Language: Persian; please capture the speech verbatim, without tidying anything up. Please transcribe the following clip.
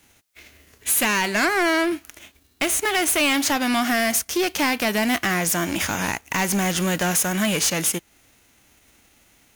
سلام، اسم قصه امشب ما هست کی یک کرگدن ارزان می‌خواهد از مجموعه داستان‌های شلسی